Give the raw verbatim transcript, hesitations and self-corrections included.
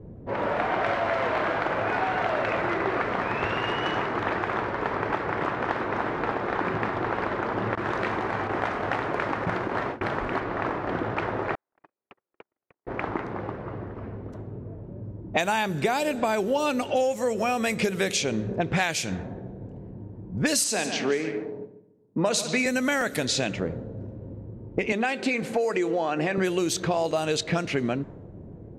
And I am guided by one overwhelming conviction and passion. This century must be an American century. In nineteen forty-one, Henry Luce called on his countrymen